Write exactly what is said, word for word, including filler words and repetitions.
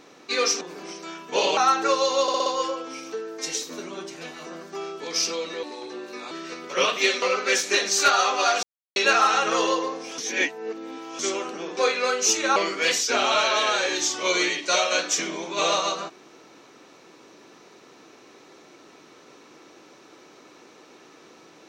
E os muros volanos se estrolla o sono pro tiempo bestensabas milanos se sono moi lonxe a volves a escoitar a chuva.